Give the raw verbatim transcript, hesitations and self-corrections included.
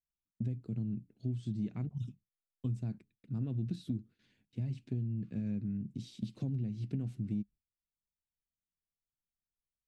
weg und dann rufst du die an und sag: „Mama, wo bist du?“ „Ja, ich bin, ähm ich ich komme gleich, ich bin auf dem Weg.“